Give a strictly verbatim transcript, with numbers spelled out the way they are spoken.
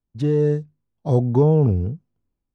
jẹ́ ọgọ́rùn-ún.